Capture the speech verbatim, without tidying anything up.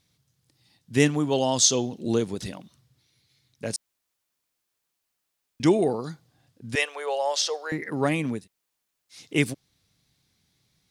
then we will also live with him. That's endure, then we will also re- reign with him. If